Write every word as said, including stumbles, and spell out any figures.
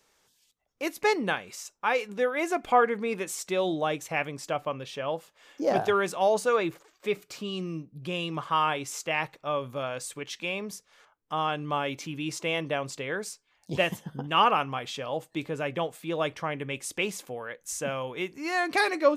It's been nice. I there is a part of me that still likes having stuff on the shelf, yeah. but there is also a fifteen game high stack of uh, Switch games on my T V stand downstairs. That's not on my shelf because I don't feel like trying to make space for it. So it yeah, it kind of goes